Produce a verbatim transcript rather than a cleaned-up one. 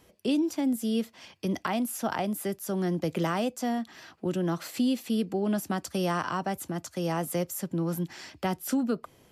intensiv in eins zu eins Sitzungen begleite, wo du noch viel, viel Bonusmaterial, Arbeitsmaterial, Selbsthypnosen dazu bekommst.